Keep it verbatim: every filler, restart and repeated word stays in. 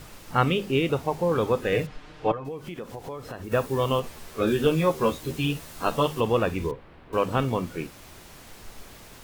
আমি এই দশকৰ লগতে পৰৱৰ্তী দশকৰ চাহিদা পূৰণত প্ৰয়োজনীয় প্ৰস্তুতি হাতত ল'ব লাগিব, প্ৰধানমন্ত্ৰী।